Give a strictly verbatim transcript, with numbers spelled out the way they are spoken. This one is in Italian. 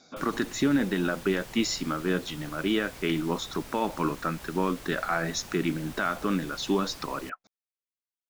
La protezione della Beatissima Vergine Maria che il vostro popolo tante volte ha sperimentato nella sua storia.